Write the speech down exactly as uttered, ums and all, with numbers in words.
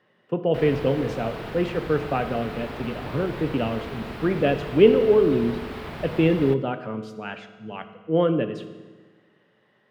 Football fans, don't miss out. Place your first five dollar bet to get one hundred fifty dollars in free bets, win or lose, at FanDuel dot com slash locked on. That is